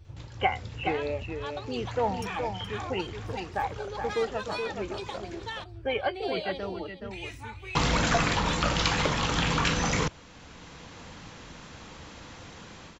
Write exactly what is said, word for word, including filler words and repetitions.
感觉必中还是会存在的，多多少少都会有的。所以，而且我觉得，我觉得我是。